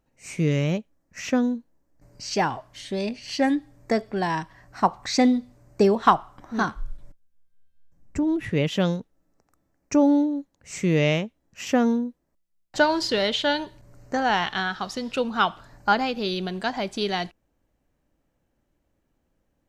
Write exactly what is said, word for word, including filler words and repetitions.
Xuế sinh.小学生tức là học sinh tiểu học ha. Trung xuế sinh. Trung xuế sinh. Trung xuế sinh tức là à, học sinh trung học. Ở đây thì mình có thể chia là